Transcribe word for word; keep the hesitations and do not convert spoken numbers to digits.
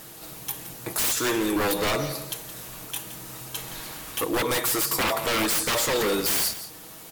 Extremely well done. But what makes this clock very special is